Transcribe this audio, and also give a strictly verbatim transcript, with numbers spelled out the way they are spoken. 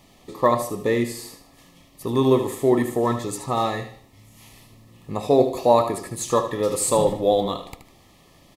across the base. It's a little over forty-four inches high, and the whole clock is constructed out of solid walnut.